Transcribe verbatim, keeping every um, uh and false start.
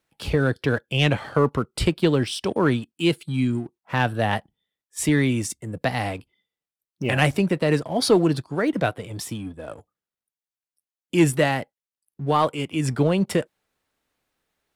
character and her particular story if you have that series in the bag. Yeah. And I think that that is also what is great about the M C U, though, is that while it is going to